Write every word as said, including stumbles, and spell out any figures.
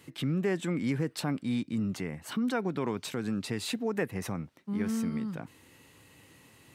김대중, 이회창, 이인재 삼자 구도로 치러진 제십오 대 대선이었습니다. 음.